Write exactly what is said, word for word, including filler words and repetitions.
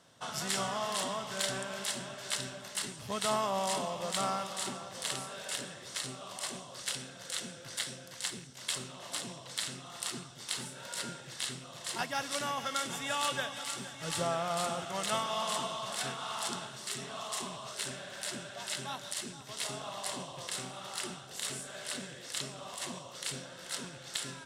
زیاده خدا به من اگر گناه من زیاده اگر گناه من زیاده خدا